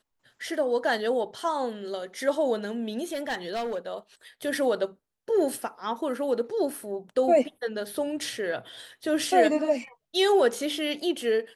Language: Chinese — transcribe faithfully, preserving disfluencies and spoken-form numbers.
是的，我感觉我胖了之后，我能明显感觉到我的，就是我的步伐或者说我的步幅都对变得松弛，就是对对对，因为我其实一直